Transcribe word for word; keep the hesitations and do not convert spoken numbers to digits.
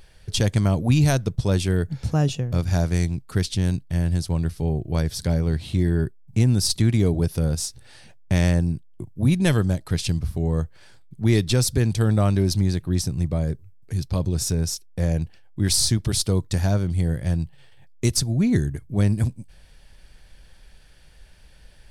Check him out. We had the pleasure, pleasure of having Christian and his wonderful wife, Skylar, here in the studio with us. And we'd never met Christian before. We had just been turned on to his music recently by his publicist, and we were super stoked to have him here. And it's weird when